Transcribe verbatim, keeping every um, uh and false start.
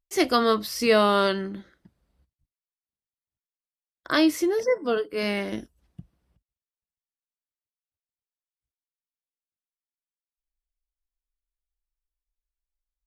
Hice como opción. Ay, sí, no sé por qué.